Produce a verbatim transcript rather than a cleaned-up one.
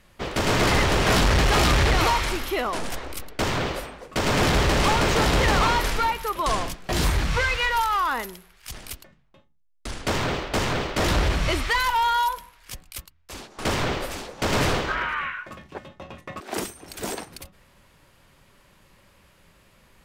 Multi-kill! Ultra-kill! Unbreakable! Bring it on! Is that all?